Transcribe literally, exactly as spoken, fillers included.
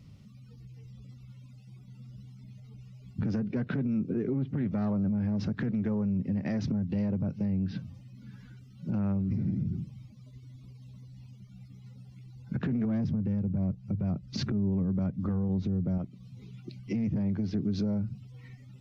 Because I, I couldn't, it was pretty violent in my house. I couldn't go and, and ask my dad about things. Um, I couldn't go ask my dad about, about school or about girls or about anything, because it was, uh,